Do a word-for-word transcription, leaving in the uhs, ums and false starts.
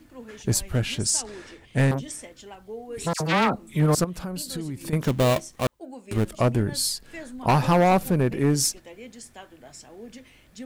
is precious. And, you know, sometimes too we think about with others, how often it is